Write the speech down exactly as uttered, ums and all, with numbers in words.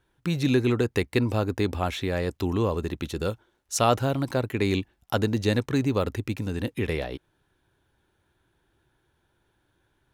P ജില്ലകളുടെ തെക്കൻ ഭാഗത്തെ ഭാഷയായ തുളു അവതരിപ്പിച്ചത് സാധാരണക്കാർക്കിടയിൽ അതിന്റെ ജനപ്രീതി വർദ്ധിപ്പിക്കുന്നതിന് ഇടയായി.